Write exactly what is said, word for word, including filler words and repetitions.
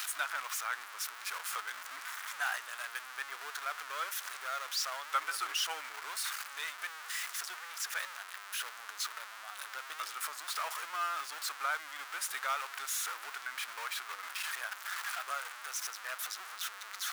Jetzt nachher noch sagen, was wirklich auch verwenden. Nein, nein, nein, wenn, wenn die rote Lampe läuft, egal ob Sound... Dann bist du im Showmodus? Nee, ich bin, ich versuche mich nicht zu verändern im Showmodus oder normal. Dann bin also du versuchst auch immer so zu bleiben, wie du bist, egal ob das rote Lämpchen leuchtet oder nicht? Ja, aber das, das Verb versuchen schon so, das